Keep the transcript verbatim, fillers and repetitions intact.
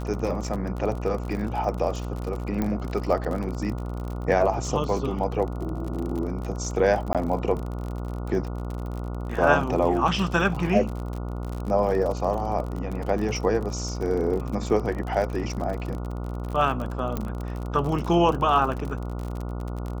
تبدأ مثلا من تلات آلاف جنيه لحد عشرة آلاف جنيه، وممكن تطلع كمان وتزيد، هي على حسب برضو بتهزر المضرب وانت تستريح مع المضرب كده. يا فانت لهوي لو عشرة آلاف جنيه حابب، لا هي اسعارها يعني غالية شوية، بس آه، في نفس الوقت هجيب حياة تعيش معاك يعني. فاهمك فاهمك طب والكور بقى على كده؟